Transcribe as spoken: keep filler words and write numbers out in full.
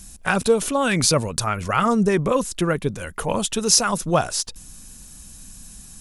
After flying several times round, they both directed their course to the southwest.